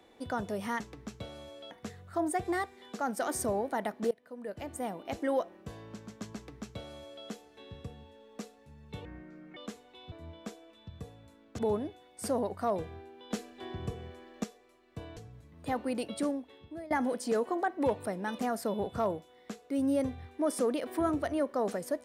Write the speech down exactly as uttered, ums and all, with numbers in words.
khi còn thời hạn. Không rách nát, còn rõ số và đặc biệt không được ép dẻo, ép lụa. bốn. Sổ hộ khẩu. Theo quy định chung, người làm hộ chiếu không bắt buộc phải mang theo sổ hộ khẩu. Tuy nhiên, một số địa phương vẫn yêu cầu phải xuất